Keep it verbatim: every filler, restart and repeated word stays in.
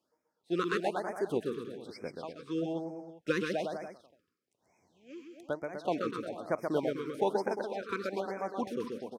so eine Einzeltopf zu schleppen. Also gleich beim Stand. Ich habe es mir mal vorgestellt, das kann ich mir mal gut vorstellen.